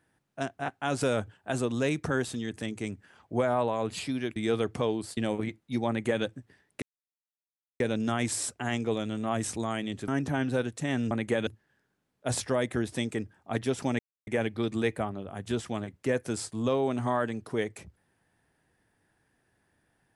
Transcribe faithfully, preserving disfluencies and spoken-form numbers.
Uh, as a as a lay person, you're thinking, well, I'll shoot at the other post. You know, you, you want to get a get, get a nice angle and a nice line into. Nine times out of ten, want to get a, a striker is thinking, I just want to get a good lick on it. I just want to get this low and hard and quick.